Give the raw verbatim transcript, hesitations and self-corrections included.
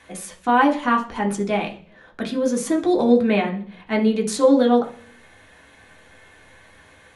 five halfpence a day, but he was a simple old man and needed so little